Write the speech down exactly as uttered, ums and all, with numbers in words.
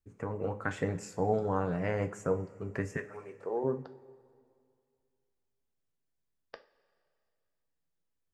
Tem alguma caixinha de som, uma Alexa, um, um terceiro monitor.